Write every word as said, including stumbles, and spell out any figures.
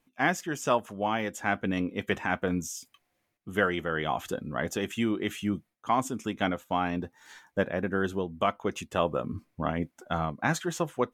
ask yourself why it's happening if it happens very, very often, right? So if you if you constantly kind of find that editors will buck what you tell them, right? Um, ask yourself what